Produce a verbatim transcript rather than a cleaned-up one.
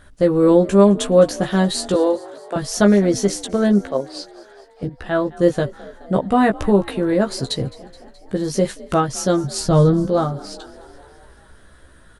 They were all drawn towards the house door by some irresistible impulse, impelled thither not by a poor curiosity, but as if by some solemn blast.